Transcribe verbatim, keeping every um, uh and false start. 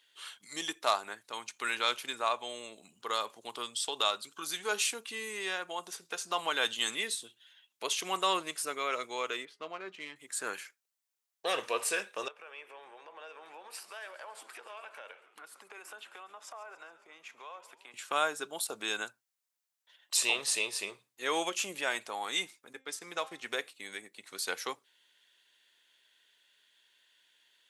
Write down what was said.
militar, né? Então, tipo, eles já utilizavam pra, por conta dos soldados. Inclusive, eu acho que é bom até, até você dar uma olhadinha nisso. Posso te mandar os links agora, agora aí, pra você dar uma olhadinha. O que, que você acha? Mano, pode ser. Manda pra mim, vamos, vamos dar uma olhada. Vamos, vamos estudar. É um assunto que é da hora, cara. É um assunto interessante porque é na nossa área, né? Que a gente gosta, que a gente faz. É bom saber, né? Sim, bom, sim, sim. Eu vou te enviar então aí, mas depois você me dá o feedback, ver o que, que você achou.